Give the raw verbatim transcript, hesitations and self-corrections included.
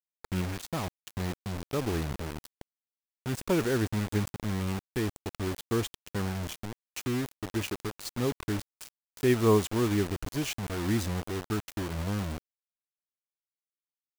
McMahon herself made almost doubly imposed. In spite of everything, Vincent remained faithful to his first determination: choose for bishoprics no priests save those worthy of the position by reason of their virtue and learning.